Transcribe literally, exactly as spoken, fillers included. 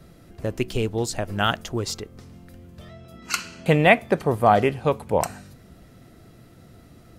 that the cables have not twisted. Connect the provided hook bar.